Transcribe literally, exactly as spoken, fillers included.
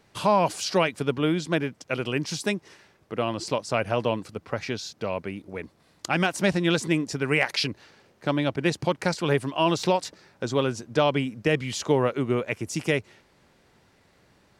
half strike for the Blues made it a little interesting, but Arna's slot side held on for the precious Derby win. I'm Matt Smith and you're listening to The Reaction. Coming up in this podcast, we'll hear from Arne Slot, as well as Derby debut scorer Ugo Ekitike.